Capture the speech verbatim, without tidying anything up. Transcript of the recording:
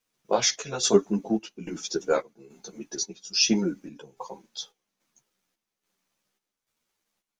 Waschkeller sollten gut belüftet werden, damit es nicht zu Schimmelbildung kommt.